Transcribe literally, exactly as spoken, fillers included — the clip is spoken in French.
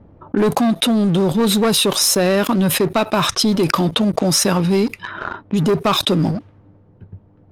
Le canton de Rozoy-sur-Serre ne fait pas partie des cantons conservés du département.